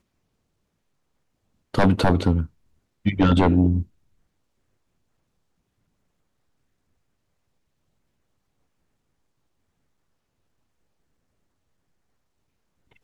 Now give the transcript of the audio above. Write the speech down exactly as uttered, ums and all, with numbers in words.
Tabii tabii tabii. Dünyaca ünlü.